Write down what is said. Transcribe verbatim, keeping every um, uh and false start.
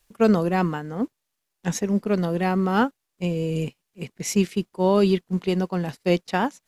cronograma, ¿no? Hacer un cronograma eh, específico, ir cumpliendo con las fechas